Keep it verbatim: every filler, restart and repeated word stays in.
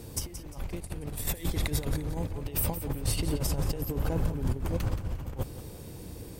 Ici c'est marqué sur une feuille quelques arguments pour défendre le dossier de la synthèse vocale pour le breton.